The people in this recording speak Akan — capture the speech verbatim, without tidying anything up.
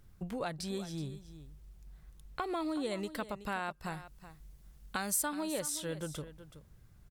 bu ade yi ama ho ye nika papa ansa ho ye sre dodo